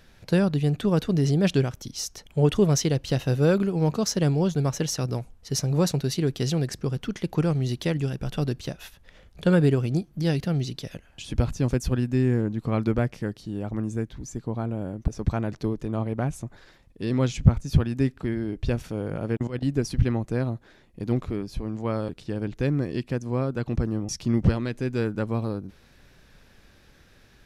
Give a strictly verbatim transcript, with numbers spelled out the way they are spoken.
D'ailleurs deviennent tour à tour des images de l'artiste. On retrouve ainsi la Piaf aveugle ou encore celle amoureuse de Marcel Cerdan. Ces cinq voix sont aussi l'occasion d'explorer toutes les couleurs musicales du répertoire de Piaf. Thomas Bellorini, directeur musical. Je suis parti en fait sur l'idée euh, du choral de Bach euh, qui harmonisait tous ses chorales, euh, soprano, alto, ténor et basse. Et moi je suis parti sur l'idée que Piaf euh, avait une voix lead supplémentaire et donc euh, sur une voix qui avait le thème et quatre voix d'accompagnement. Ce qui nous permettait de, d'avoir... Euh,